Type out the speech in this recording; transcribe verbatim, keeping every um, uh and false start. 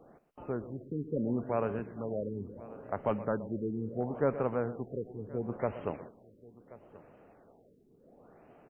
Existe um caminho para a gente melhorar a qualidade de vida de um povo, que é através do processo de educação.